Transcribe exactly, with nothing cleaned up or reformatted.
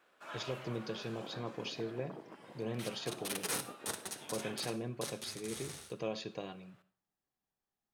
És l'optimització màxima possible d'una inversió pública. Potencialment pot accedir-hi tota la ciutadania.